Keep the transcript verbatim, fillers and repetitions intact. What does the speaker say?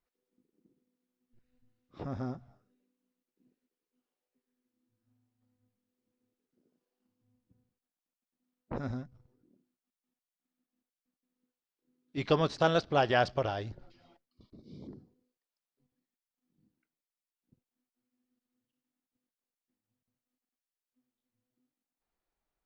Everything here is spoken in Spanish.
Ajá. Ajá. ¿Y cómo están las playas por ahí?